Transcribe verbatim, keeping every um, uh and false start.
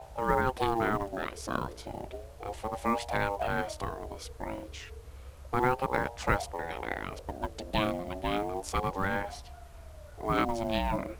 I came out of great solitude, and for the first time passed over this bridge. Then I could not trust my own eyes, but looked again and again and said at last, "Where does it end?"